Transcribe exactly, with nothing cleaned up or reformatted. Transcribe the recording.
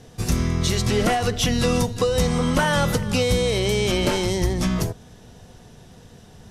just to have a chalupa in my mouth again.